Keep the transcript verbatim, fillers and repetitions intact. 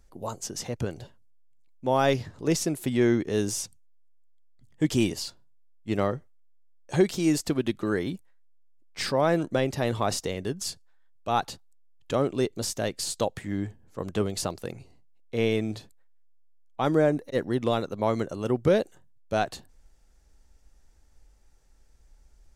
once it's happened. My lesson for you is, who cares? You know, who cares to a degree? Try and maintain high standards, but don't let mistakes stop you from doing something. And I'm around at Redline at the moment a little bit, but